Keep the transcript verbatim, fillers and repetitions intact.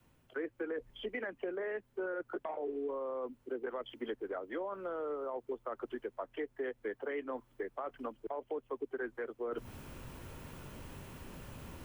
trestele și, bineînțeles, cât au uh, rezervat și bilete de avion, uh, au fost alcătuite pachete pe trei nopți, pe patru nopți, au fost făcute rezervări.